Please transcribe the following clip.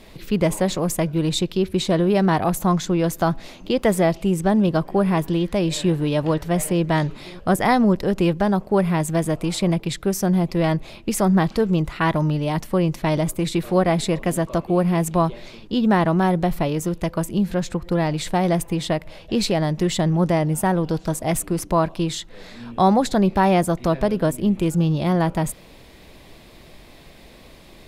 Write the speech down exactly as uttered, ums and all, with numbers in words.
Fideszes országgyűlési képviselője már azt hangsúlyozta, kétezer-tízben még a kórház léte és jövője volt veszélyben. Az elmúlt öt évben a kórház vezetésének is köszönhetően viszont már több mint három milliárd forint fejlesztési forrás érkezett a kórházba, így mára már befejeződtek az infrastrukturális fejlesztések, és jelentősen modernizálódott az eszközpark is. A mostani pályázattal pedig az intézményi ellátás